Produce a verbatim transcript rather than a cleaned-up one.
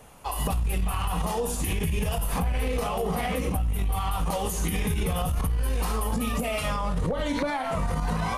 Fucking my whole studio, Halo, hey, fucking my whole studio, T-Town, way back.